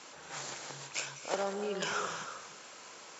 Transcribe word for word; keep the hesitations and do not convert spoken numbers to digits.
рамиль